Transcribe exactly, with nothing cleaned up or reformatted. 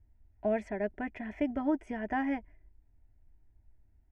और सड़क पर ट्रैफिक बहुत ज़्यादा है।